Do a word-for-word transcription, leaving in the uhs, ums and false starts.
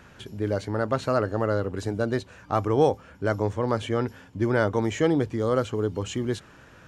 De la semana pasada, la Cámara de Representantes aprobó la conformación de una comisión investigadora sobre posibles